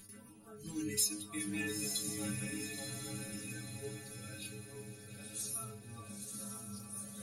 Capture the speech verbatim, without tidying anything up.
none se twemereze tubana n'Imana kugira ngo tubashe kuba